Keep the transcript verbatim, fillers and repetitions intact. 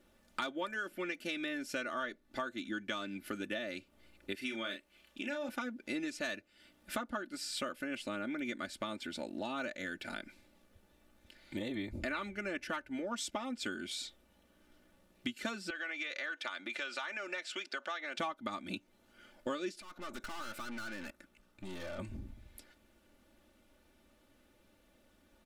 I wonder if when it came in and said, all right, park it, you're done for the day, if he went, you know, if I, in his head, if I park this start-finish line, I'm going to get my sponsors a lot of airtime. Maybe. And I'm going to attract more sponsors because they're going to get airtime. Because I know next week they're probably going to talk about me. Or at least talk about the car if I'm not in it. Yeah.